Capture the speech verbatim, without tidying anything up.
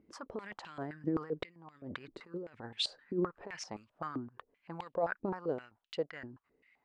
Once upon a time there lived in Normandy two lovers who were passing fond, and were brought by love to death.